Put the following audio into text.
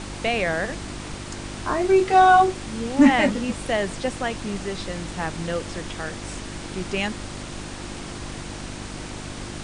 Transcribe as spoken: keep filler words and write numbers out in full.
Fair. Hi, Rico. Yeah, he says, just like musicians have notes or charts, do dance